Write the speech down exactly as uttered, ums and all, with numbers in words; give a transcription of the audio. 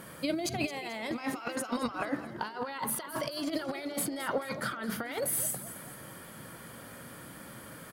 U Michigan. My father's alma mater. Uh, we're at South Asian Awareness Network Conference.